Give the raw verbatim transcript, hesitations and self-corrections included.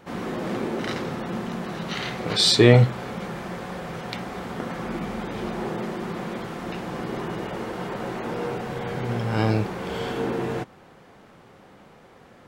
Let's see. And